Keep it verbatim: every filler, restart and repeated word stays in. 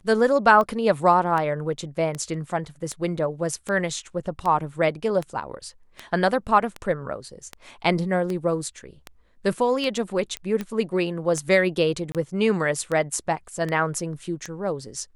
The little balcony of wrought iron which advanced in front of this window was furnished with a pot of red gilliflowers, another pot of primroses, and an early rose tree, the foliage of which, beautifully green, was variegated with numerous red specks announcing future roses.